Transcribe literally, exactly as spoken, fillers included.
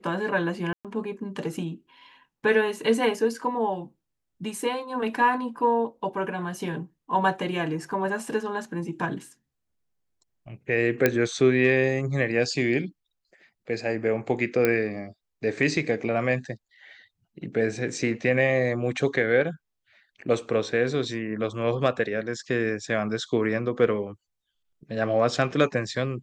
todas se relacionan un poquito entre sí, pero es, es eso, es como diseño mecánico o programación o materiales, como esas tres son las principales. Ok, pues yo estudié ingeniería civil, pues ahí veo un poquito de, de física, claramente. Y pues eh, sí tiene mucho que ver los procesos y los nuevos materiales que se van descubriendo, pero me llamó bastante la atención.